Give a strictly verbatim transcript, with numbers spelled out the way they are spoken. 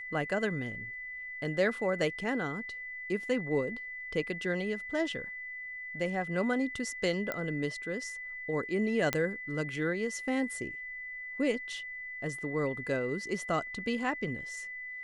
like other men, and therefore they cannot, if they would, take a journey of pleasure. They have no money to spend on a mistress or any other luxurious fancy, which, as the world goes, is thought to be happiness.